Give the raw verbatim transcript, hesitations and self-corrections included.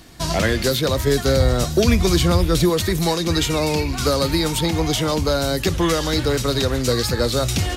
Ara aquest cas ja l'ha fet uh, un incondicional que es diu Steve Moore, incondicional de la D M C, incondicional d'aquest programa i també pràcticament d'aquesta casa.